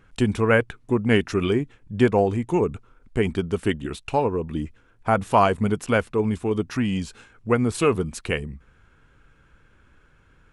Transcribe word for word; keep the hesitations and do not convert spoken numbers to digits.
Tintoret, good-naturedly, did all he could, painted the figures tolerably, had five minutes left only for the trees, when the servants came.